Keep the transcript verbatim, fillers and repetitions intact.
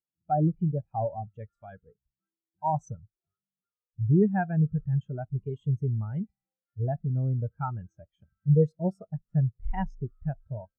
by looking at how objects vibrate. Awesome! Do you have any potential applications in mind? Let me know in the comment section. And there's also a fantastic TED Talk